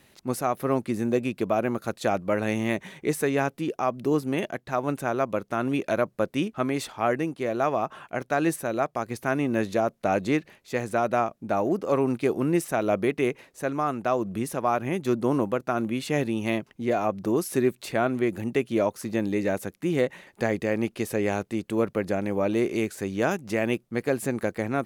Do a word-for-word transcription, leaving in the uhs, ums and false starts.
مسافروں کی زندگی کے بارے میں خدشات بڑھ رہے ہیں۔ اس سیاحتی آبدوز میں اٹھاون سالہ برطانوی ارب پتی ہمیش ہارڈنگ کے علاوہ اڑتالیس سالہ پاکستانی نژاد تاجر شہزادہ داؤد اور ان کے انیس سالہ بیٹے سلمان داؤد بھی سوار ہیں، جو دونوں برطانوی شہری ہیں۔ یہ آبدوز صرف چھیانوے گھنٹے کی آکسیجن لے جا سکتی ہے۔ ٹائٹینک کے سیاحتی ٹور پر جانے والے ایک سیاح جینک میکلسن کا کہنا